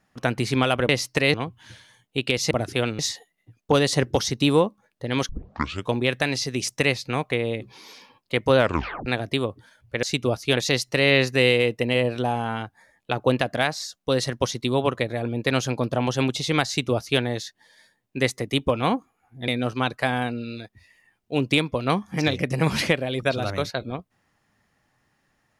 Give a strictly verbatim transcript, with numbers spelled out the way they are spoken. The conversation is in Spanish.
importantísima la estrés, ¿no? Y que esa separación puede ser positivo, tenemos que se convierta en ese distrés, ¿no? Que, que puede ser negativo. Pero situaciones, ese estrés de tener la, la cuenta atrás puede ser positivo porque realmente nos encontramos en muchísimas situaciones de este tipo, ¿no? Eh, nos marcan un tiempo, ¿no? En sí, el que tenemos que realizar las cosas, ¿no?